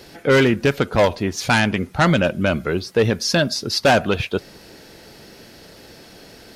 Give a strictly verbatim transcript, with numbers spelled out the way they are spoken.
early difficulties finding permanent members, they have since established a